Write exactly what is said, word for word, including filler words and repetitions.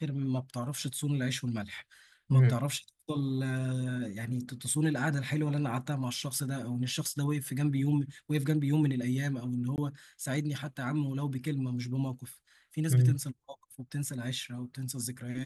غير ما بتعرفش تصون العيش والملح. ما مم. بتعرفش تفضل آه، يعني ت- تصون القعده الحلوه اللي انا قعدتها مع الشخص ده، او ان الشخص ده وقف في جنبي يوم وقف جنبي يوم من الايام، او ان هو ساعدني حتى يا عم ولو بكلمه مش بموقف. في ناس مم. بتنسى المواقف وبتنسى العشره وبتنسى الذكريات.